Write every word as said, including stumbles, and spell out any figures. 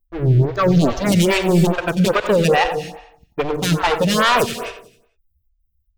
โอ้โหเกาหลีแค่นี้เองมึงดูกันแป๊บเดียวก็เจอแล้วเดี๋ยวมึงตามไปก็ได้